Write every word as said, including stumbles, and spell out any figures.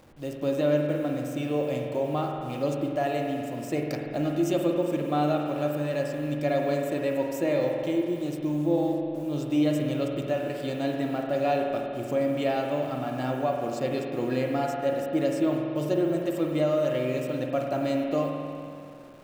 después de haber permanecido en coma en el hospital Enin Fonseca. La noticia fue confirmada por la Federación Nicaragüense de Boxeo. Kevin estuvo unos días en el Hospital Regional de Matagalpa y fue enviado a Managua por serios problemas de respiración. Posteriormente fue enviado de regreso al departamento